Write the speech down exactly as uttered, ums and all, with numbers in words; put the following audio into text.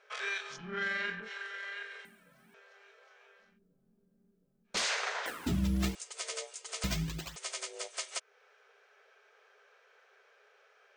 It's red.